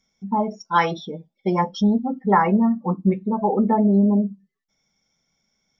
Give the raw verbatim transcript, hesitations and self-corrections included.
Reiche kreative kleine und mittlere Unternehmen